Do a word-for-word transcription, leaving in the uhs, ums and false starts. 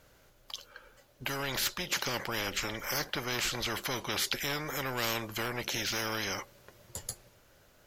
During speech comprehension, activations are focused in and around Wernicke's area.